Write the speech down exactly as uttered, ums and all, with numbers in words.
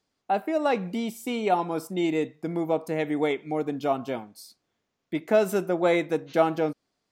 I feel like D C almost needed the move up to heavyweight more than Jon Jones because of the way that Jon Jones